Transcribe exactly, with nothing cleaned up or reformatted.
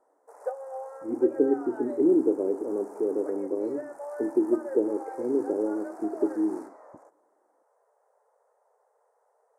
Sie befindet sich im Innenbereich einer Pferderennbahn und besitzt daher keine dauerhaften Tribünen.